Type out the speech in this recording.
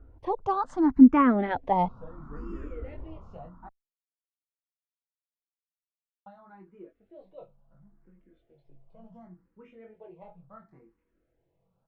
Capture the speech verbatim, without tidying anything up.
Stop dancing up and down out there. My own idea. It feels good. I don't think you're supposed to. Then again, wishing everybody happy birthday.